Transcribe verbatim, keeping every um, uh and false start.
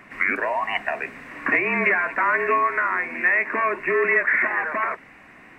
Bureau Italy. India Tango nine, Echo Juliet Papa.